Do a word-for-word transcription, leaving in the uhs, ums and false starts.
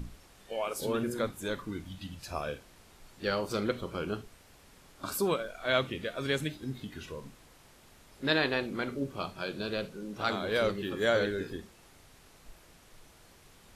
Boah, das finde ich jetzt gerade sehr cool. Wie digital? Ja, auf seinem Laptop halt, ne? Ach so, ja, okay. Der, also der ist nicht im Krieg gestorben. Nein, nein, nein, mein Opa halt, ne? Der hat einen Tagebuch. Ah, ja, okay, ja, ja, okay.